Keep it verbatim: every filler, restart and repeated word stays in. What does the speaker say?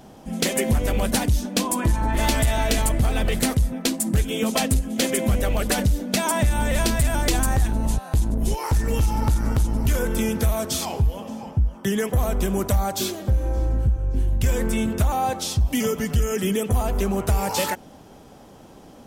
baby, quanta more touch. Yeah, yeah, yeah, follow me cock. Bringing your body, baby, quanta more touch. Yeah, yeah, yeah, yeah, yeah, yeah. Get in touch. In quanta more touch. Get in touch. Baby girl, in quanta more touch.